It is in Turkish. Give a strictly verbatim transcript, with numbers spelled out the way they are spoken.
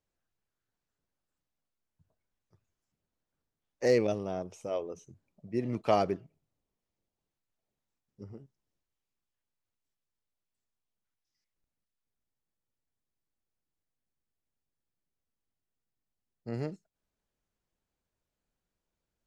Eyvallah abi, sağ olasın. Bir mukabil. Hı hı. Hı hı.